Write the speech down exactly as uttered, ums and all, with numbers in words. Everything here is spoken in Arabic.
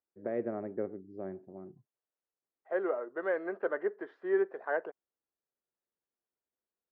بعيدا عن الجرافيك ديزاين طبعا. حلو قوي. بما ان انت ما جبتش سيره الحاجات